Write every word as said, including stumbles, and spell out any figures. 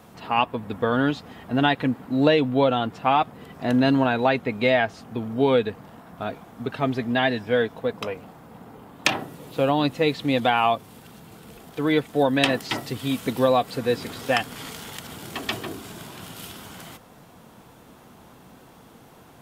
top of the burners, and then I can lay wood on top, and then when I light the gas, the wood uh, becomes ignited very quickly. So it only takes me about three or four minutes to heat the grill up to this extent.